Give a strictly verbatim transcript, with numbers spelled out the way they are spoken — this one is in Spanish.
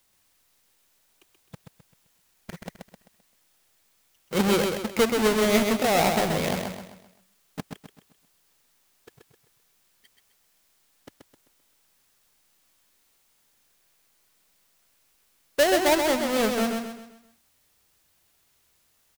¿Qué tipo de este trabajo, amiga? Pero tanto miedo.